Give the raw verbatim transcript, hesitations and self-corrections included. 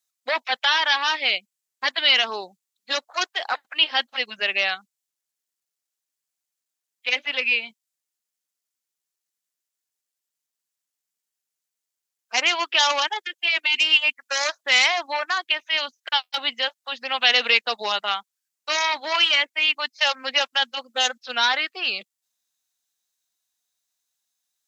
वो बता रहा है हद में रहो, जो खुद अपनी हद से गुजर गया। कैसी लगी? अरे वो क्या हुआ ना, जैसे मेरी एक दोस्त है, वो ना कैसे उसका अभी जस्ट कुछ दिनों पहले ब्रेकअप हुआ था। तो वो ही ऐसे ही कुछ अ, मुझे अपना दुख दर्द सुना रही थी।